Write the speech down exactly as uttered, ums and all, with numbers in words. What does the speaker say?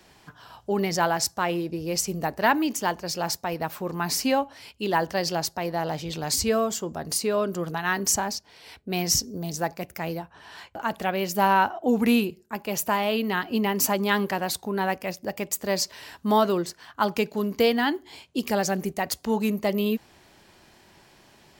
Un és a l'espai, diguéssim, de tràmits, l'altre és l'espai de formació i l'altre és l'espai de legislació, subvencions, ordenances, més, més d'aquest caire. A través d'obrir aquesta eina i anar ensenyant cadascuna d'aquests, d'aquests tres mòduls el que contenen i que les entitats puguin tenir